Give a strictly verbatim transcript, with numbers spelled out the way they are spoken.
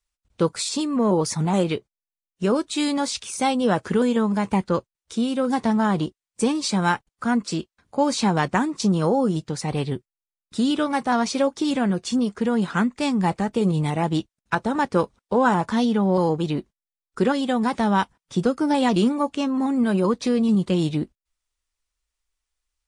独身毛を備える。幼虫の色彩には黒色型と黄色型があり、前者は寒地、後者は暖地に多いとされる。黄色型は白黄色の地に黒い斑点が縦に並び、頭と尾は赤色を帯びる。黒色型は、キドクガやリンゴケンモンの幼虫に似ている。